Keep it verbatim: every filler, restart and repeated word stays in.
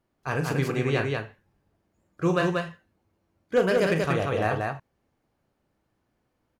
อ่านหนังสือพิมพ์วันนี้หรือยังรู้ไหมรู้ไหมเรื่องนั้นแกเป็นข่าวใหญ่ไปแล้ว